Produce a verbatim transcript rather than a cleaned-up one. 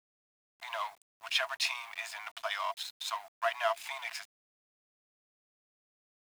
you know, whichever team is in the playoffs. So right now, Phoenix is